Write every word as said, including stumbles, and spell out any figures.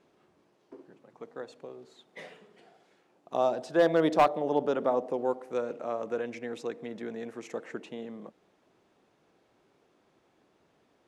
Here's my clicker, I suppose. Uh, today I'm going to be talking a little bit about the work that, uh, that engineers like me do in the infrastructure team.